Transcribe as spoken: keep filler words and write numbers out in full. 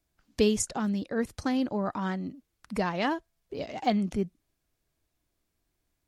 based on the Earth plane or on Gaia, and the